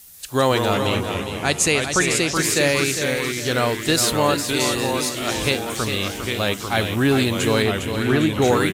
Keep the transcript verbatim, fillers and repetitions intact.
It's growing on me. I'd say it's pretty safe to say, you know, this one is a hit for me. Like, I really enjoy it. Really gory.